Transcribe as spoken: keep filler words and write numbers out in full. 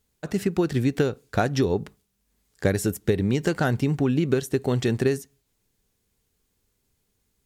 poate fi potrivită ca job, care să-ți permită ca în timpul liber să te concentrezi